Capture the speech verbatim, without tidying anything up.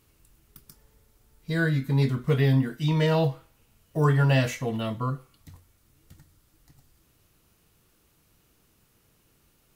Here you can either put in your email or your national number.